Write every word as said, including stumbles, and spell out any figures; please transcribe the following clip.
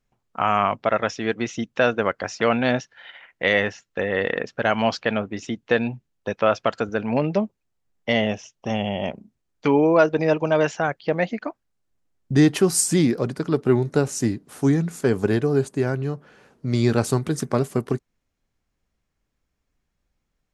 ah, para recibir visitas de vacaciones. Este, esperamos que nos visiten de todas partes del mundo. Este, ¿tú has venido alguna vez aquí a México? De hecho, sí, ahorita que lo preguntas, sí, fui en febrero de este año. Mi razón principal fue porque